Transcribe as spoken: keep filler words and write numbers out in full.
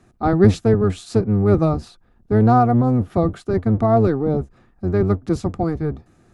I wish they were sittin' with us. They're not among folks they can parley with, and they look disappointed.